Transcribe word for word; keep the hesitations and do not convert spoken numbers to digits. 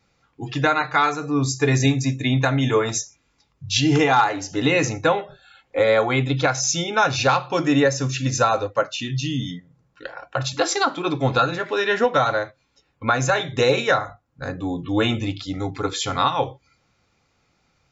o que dá na casa dos trezentos e trinta milhões de reais, beleza? Então, é, o Endrick assina, já poderia ser utilizado a partir de a partir da assinatura do contrato, ele já poderia jogar, né? Mas a ideia, né, do, do Endrick no profissional